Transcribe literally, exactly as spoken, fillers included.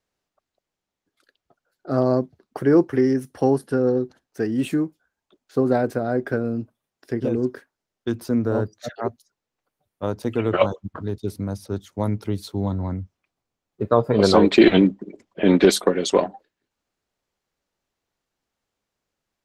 Uh, could you please post uh, the issue so that I can take yes. a look? It's in the oh, chat. Uh, take a look at my latest message, one three two one one. It's also in the note in, in Discord as well.